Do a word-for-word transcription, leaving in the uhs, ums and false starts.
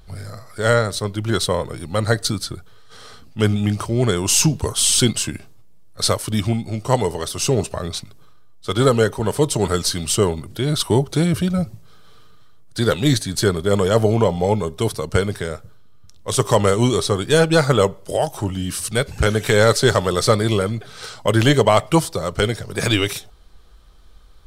Ja, ja, så det bliver sådan, man har ikke tid til det. Men min kone er jo super sindssyg, altså fordi hun, hun kommer fra restaurationsbranchen. Så det der med at kun have fået to og en halv time søvn, det er sgu, det er fint. Det der er mest irriterende, det er, når jeg vågner om morgenen og dufter af pandekager. Og så kommer jeg ud, og så er det, ja, jeg har lavet broccoli, fnatpandekager til ham, eller sådan et eller andet. Og det ligger bare dufter af pandekager, men det er det jo ikke.